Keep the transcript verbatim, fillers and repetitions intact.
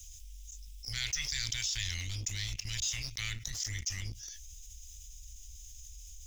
Mae adroddiadau lleol yn dweud mai llond bag o ffrwydron